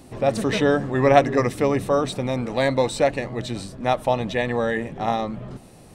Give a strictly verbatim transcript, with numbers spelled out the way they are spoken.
That's for sure. We would have had to go to Philly first and then to Lambeau second, which is not fun in January. Um,